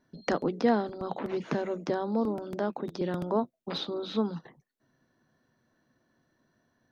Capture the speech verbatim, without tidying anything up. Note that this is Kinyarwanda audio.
uhita ujyanwa ku bitaro bya Murunda kugira ngo usuzumwe